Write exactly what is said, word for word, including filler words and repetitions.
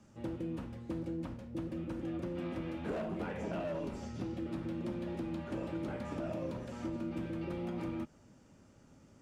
Cook my toast! Cook my toast!